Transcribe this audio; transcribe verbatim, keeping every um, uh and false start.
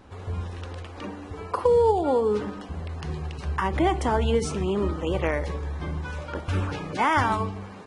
Cool! I'm gonna tell you his name later, but for now,